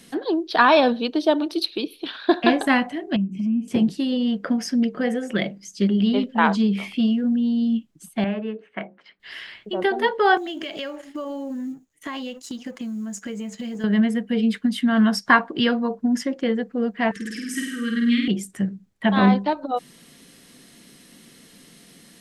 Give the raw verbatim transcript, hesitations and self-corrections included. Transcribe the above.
Exatamente. Ai, a vida já é muito difícil. Exatamente. A gente tem que consumir coisas leves, de livro, de Exato. filme, série, etcétera. Então tá Exatamente. bom, amiga. Eu vou sair aqui que eu tenho umas coisinhas para resolver, mas depois a gente continua o nosso papo e eu vou com certeza colocar tudo que você falou na minha lista, tá Ai, bom? tá bom.